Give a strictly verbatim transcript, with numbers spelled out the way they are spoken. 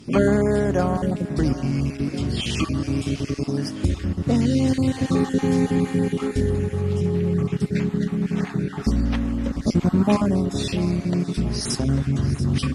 Bird on the breeze, she's in the morning she sings.